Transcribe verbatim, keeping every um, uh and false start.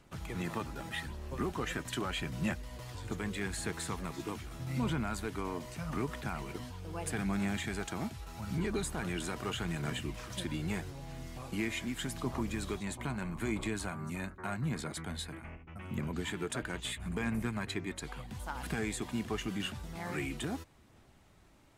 Nie poddam się. Brooke oświadczyła się mnie. To będzie seksowna budowla. Może nazwę go Brooke Tower. Ceremonia się zaczęła? Nie dostaniesz zaproszenia na ślub, czyli nie. Jeśli wszystko pójdzie zgodnie z planem, wyjdzie za mnie, a nie za Spencera. Nie mogę się doczekać. Będę na ciebie czekał. W tej sukni poślubisz Ridge'a?